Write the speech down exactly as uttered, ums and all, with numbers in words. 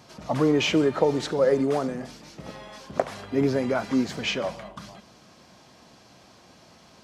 I bring this shoe that Kobe scored eighty-one in. Niggas ain't got these for sure.